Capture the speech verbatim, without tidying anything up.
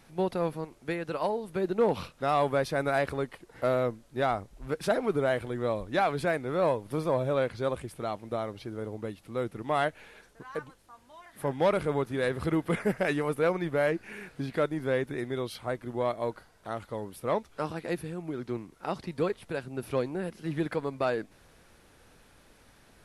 Motto van, ben je er al of ben je er nog? Nou, wij zijn er eigenlijk, uh, ja, we, zijn we er eigenlijk wel? Ja, we zijn er wel. Het was wel heel erg gezellig gisteravond, daarom zitten we nog een beetje te leuteren. Maar het, vanmorgen wordt hier even geroepen. Je was er helemaal niet bij, dus je kan het niet weten. Inmiddels Heike Dubois ook aangekomen op het strand. Nou ga ik even heel moeilijk doen. Auch die Deutsch sprechende Freunde, herzlich willkommen bij